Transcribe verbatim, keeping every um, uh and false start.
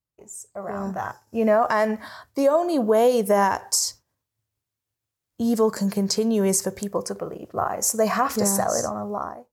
around yeah. that, you know? And the only way that evil can continue is for people to believe lies. So they have to yes. sell it on a lie.